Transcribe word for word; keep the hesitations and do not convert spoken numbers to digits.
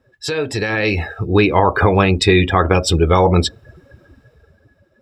So today we are going to talk about some developments